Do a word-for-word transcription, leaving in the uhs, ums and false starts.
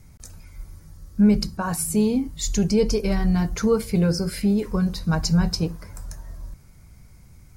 Mit Bassi studierte er Naturphilosophie und Mathematik.